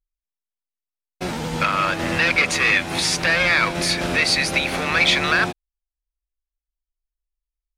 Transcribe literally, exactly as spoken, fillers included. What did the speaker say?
Uh, negative. Stay out. This is the formation lab.